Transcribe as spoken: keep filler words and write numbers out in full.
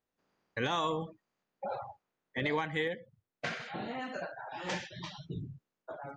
Hello? Anyone here?